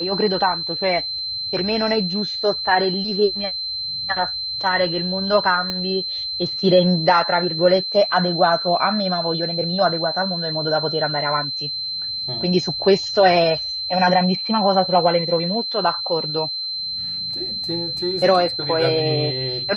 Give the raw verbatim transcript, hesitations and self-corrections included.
io credo tanto, cioè per me non è giusto stare lì fermi ad aspettare che il mondo cambi e si renda, tra virgolette, adeguato a me, ma voglio rendermi io adeguata al mondo in modo da poter andare avanti. Sì. Quindi su questo è, è una grandissima cosa sulla quale mi trovi molto d'accordo. Ti, ti, ti Però ecco, è, è